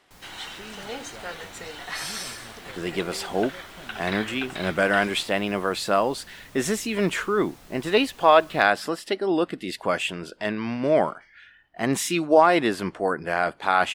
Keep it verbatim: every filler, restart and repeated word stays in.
Do they give us hope, energy, and a better understanding of ourselves? Is this even true? In today's podcast, let's take a look at these questions and more, and see why it is important to have passion